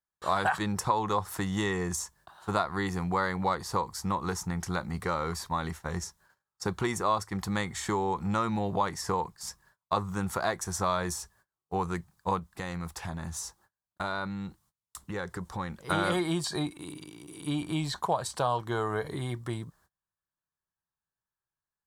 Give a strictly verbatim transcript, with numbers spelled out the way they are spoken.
I've been told off for years for that reason, wearing white socks, not listening to Let Me Go, smiley face. So please ask him to make sure no more white socks other than for exercise or the odd game of tennis. Um, yeah, good point. Uh, he, he's he, he's quite a style guru. He'd be